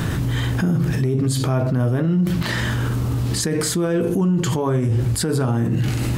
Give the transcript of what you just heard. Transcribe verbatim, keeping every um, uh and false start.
Lebenspartnerin sexuell untreu zu sein.